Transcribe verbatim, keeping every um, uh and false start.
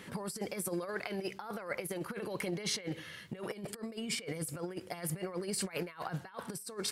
person is alert and the other is in critical condition. No information has, has been released right now about the search